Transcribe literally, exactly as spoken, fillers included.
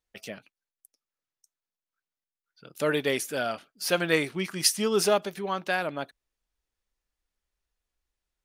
I can. So thirty days, uh, seven day weekly steal is up if you want that. I'm not